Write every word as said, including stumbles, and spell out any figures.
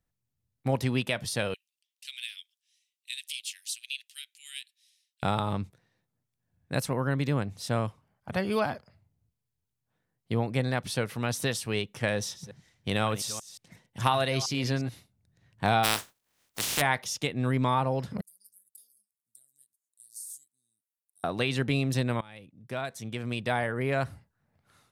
multi-week episode coming out in the future, so we need to prep for it. Um, that's what we're going to be doing. So I'll tell you what, you won't get an episode from us this week because, you know, it's holiday season. Uh, the shack's getting remodeled. Uh, laser beams into my guts and giving me diarrhea.